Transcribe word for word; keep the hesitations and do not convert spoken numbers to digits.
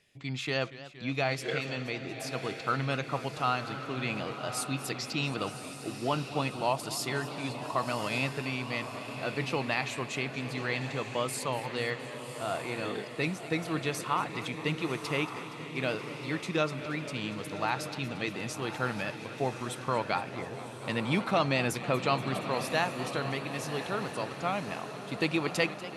championship. You guys came in, made the N C double A tournament a couple times, including a, a Sweet sixteen with a, a one-point loss to Syracuse with Carmelo Anthony. Man, eventual national champions. You ran into a buzzsaw there. Uh, you know, things things were just hot. Did you think it would take? You know, your two thousand three team was the last team that made the N C double A tournament before Bruce Pearl got here. And then you come in as a coach on Bruce Pearl's staff, and we started making N C double A tournaments all the time now. Do you think it would take